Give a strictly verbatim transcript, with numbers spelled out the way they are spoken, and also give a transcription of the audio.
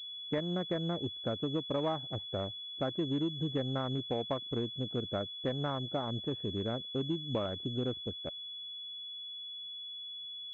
केन्ना केन्ना उदकाचो जो प्रवाह आसता ताचे विरुद्ध जेन्ना आमी पोवपाक प्रयत्न करतात तेन्ना आमकां आमच्या शरिरांत अदीक बळाची गरज पडटा.